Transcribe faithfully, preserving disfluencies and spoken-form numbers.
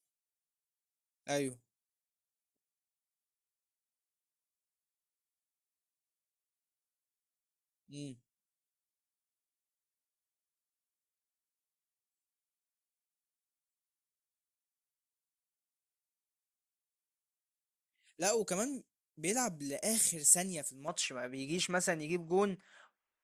ايوه. امم. لا وكمان بيلعب لاخر ثانيه في الماتش، ما بيجيش مثلا يجيب جون